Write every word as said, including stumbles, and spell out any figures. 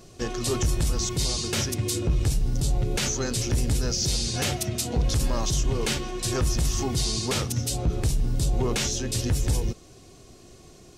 Ecological equality, friendliness and health, optimized world, healthy food and wealth, work strictly for the